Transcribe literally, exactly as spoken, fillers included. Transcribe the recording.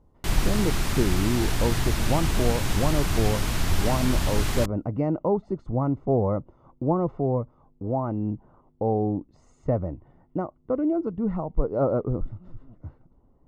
Send it to oh six one four, one oh four, one oh seven. Again, oh six one four, one oh four, one oh seven. Now, Todo Nyonzo do help. Uh, uh,